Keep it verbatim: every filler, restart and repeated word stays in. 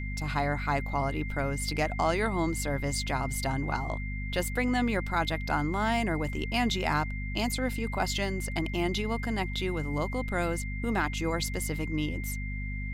to hire high-quality pros to get all your home service jobs done well. Just bring them your project online or with the Angie app, answer a few questions, and Angie will connect you with local pros who match your specific needs.